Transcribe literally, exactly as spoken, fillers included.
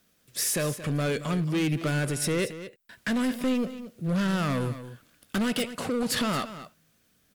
self-promote. I'm really bad at it. And I think, wow. And I get caught up